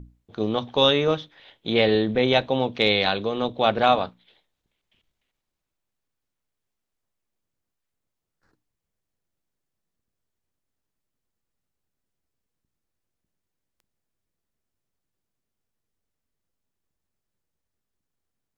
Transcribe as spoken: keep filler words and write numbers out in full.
que unos códigos y él veía como que algo no cuadraba.